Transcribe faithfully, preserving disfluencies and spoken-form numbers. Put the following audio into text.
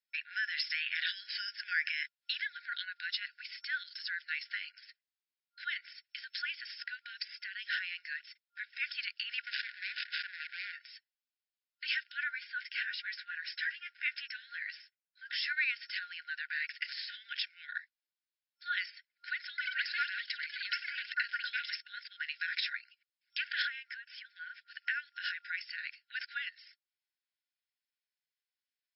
Mother's Day at Whole Foods Market. Even when we're on a budget, we still deserve nice things. Quince is a place to scoop up stunning high-end goods for fifty to eighty percent off on some new brands. They have buttery soft cashmere sweaters starting at fifty dollars. Luxurious Italian leather bags, and so much more. Plus, Quince only works with factories that use safe, ethical, and responsible manufacturing. Get the high-end goods you love without the high price tag with Quince.